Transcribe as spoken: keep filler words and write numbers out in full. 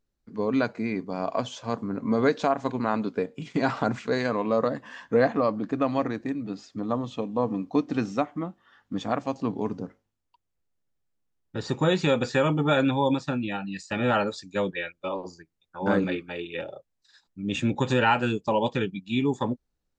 بقول لك ايه بقى، اشهر من ما بقتش عارف اكل من عنده تاني يعني حرفيا والله، رايح رايح له قبل كده مرتين، بسم الله ما شاء الله من كتر الزحمه مش عارف اطلب اوردر. بس كويس يا بس يا رب بقى ان هو مثلا يعني يستمر على نفس الجوده، يعني ده قصدي ان هو ما ايوه. ي- ما ي- مش من كتر العدد الطلبات اللي بتجيله فممكن